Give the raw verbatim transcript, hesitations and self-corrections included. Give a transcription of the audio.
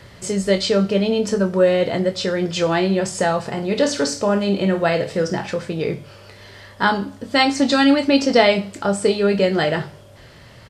is that you're getting into the word and that you're enjoying yourself and you're just responding in a way that feels natural for you. Um, thanks for joining with me today. I'll see you again later.